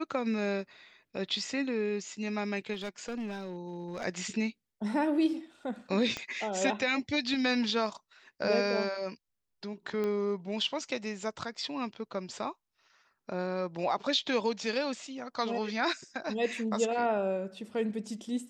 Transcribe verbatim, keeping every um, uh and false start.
peu comme, euh, euh, tu sais, le cinéma Michael Jackson, là, au, à Disney. Ah oui. Oui, Oh là c'était là. un peu du même genre. D'accord. Euh, donc, euh, bon, je pense qu'il y a des attractions un peu comme ça. Euh, bon, après, je te redirai aussi hein, quand je Ouais. reviens. Ouais, tu me parce que diras, euh, tu feras une petite liste